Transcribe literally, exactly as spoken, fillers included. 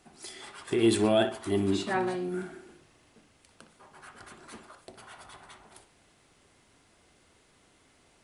If it is right, then... Chalene.